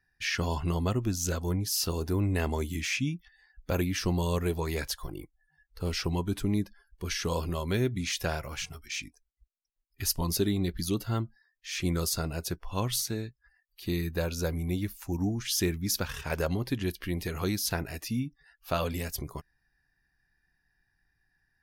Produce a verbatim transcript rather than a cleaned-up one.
شاهنامه رو به زبانی ساده و نمایشی برای شما روایت کنیم تا شما بتونید با شاهنامه بیشتر آشنا بشید. اسپانسر این اپیزود هم شینا صنعت پارسه که در زمینه فروش، سرویس و خدمات جت پرینترهای صنعتی فعالیت میکنه.